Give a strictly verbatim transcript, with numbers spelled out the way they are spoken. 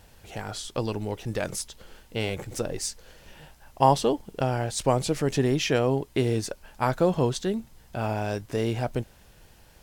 cast a little more condensed and concise. Also, our sponsor for today's show is Akko Hosting. Uh, they happen